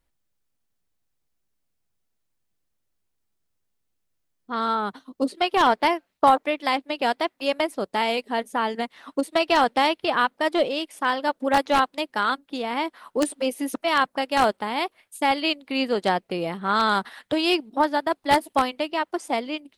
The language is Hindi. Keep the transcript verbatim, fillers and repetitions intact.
हाँ, उसमें क्या होता है, कॉर्पोरेट लाइफ में क्या होता है, पीएमएस होता है एक हर साल में। उसमें क्या होता है कि आपका जो एक साल का पूरा जो आपने काम किया है, उस बेसिस पे आपका क्या होता है, सैलरी इंक्रीज हो जाती है। हाँ, तो ये एक बहुत ज्यादा प्लस पॉइंट है कि आपको सैलरी